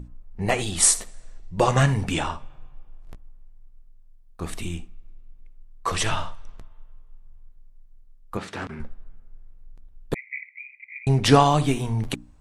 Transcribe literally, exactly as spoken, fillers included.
نه ایست، با من بیا. گفتی کجا؟ گفتم این جای این